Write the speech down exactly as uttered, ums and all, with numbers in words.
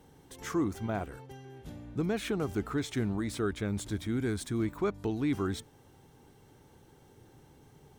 Truth matter. The mission of the Christian Research Institute is to equip believers